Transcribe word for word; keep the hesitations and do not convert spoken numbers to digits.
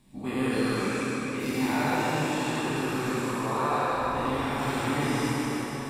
Windows, if you have to use Windows three for a while, then you have to use